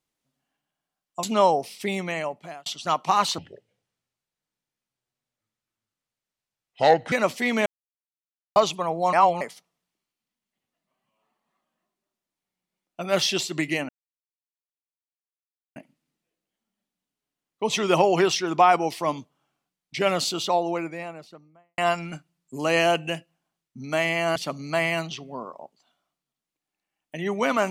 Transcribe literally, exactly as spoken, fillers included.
of no female pastor. It's not possible. How can a female husband or one wife? And that's just the beginning. Go through the whole history of the Bible from Genesis all the way to the end. It's a man-led man. It's a man's world. And you women,